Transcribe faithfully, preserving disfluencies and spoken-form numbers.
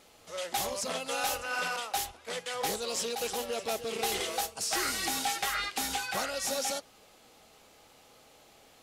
Vamos a ganar. Viene la siguiente cumbia para perreír. Así. Para el César.